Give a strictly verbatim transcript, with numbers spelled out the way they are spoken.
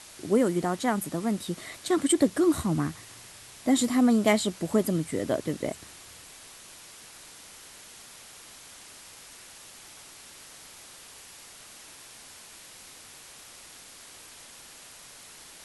我有遇到这样子的问题，这样不就得更好吗？但是他们应该是不会这么觉得，对不对？